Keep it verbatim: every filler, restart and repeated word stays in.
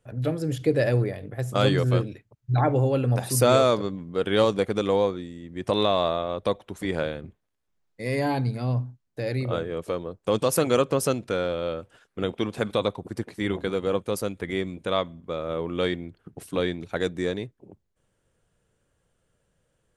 درامز مش كده قوي يعني، بحس ايوه درامز فاهم. اللي بيلعبه هو اللي مبسوط بيه تحسها اكتر. ب- بالرياضة كده اللي هو بي... بيطلع طاقته فيها يعني. ايه يعني، اه تقريبا. ايوه فاهم. طب انت اصلا جربت مثلا انت من انك بتقول بتحب تقعد على الكمبيوتر كتير وكده، جربت مثلا انت جيم تلعب آه، اونلاين اوفلاين الحاجات دي يعني؟